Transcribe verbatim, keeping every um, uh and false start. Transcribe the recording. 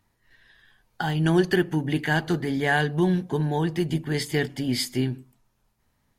Ha inoltre pubblicato degli album con molti di questi artisti.